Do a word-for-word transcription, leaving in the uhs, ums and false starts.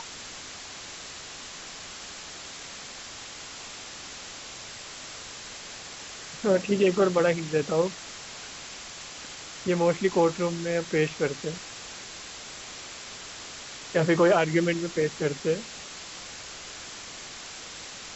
हाँ ठीक है, एक और बड़ा हिंट देता हूँ। ये मोस्टली कोर्ट रूम में पेश करते हैं या फिर कोई आर्ग्यूमेंट में पेश करते हैं।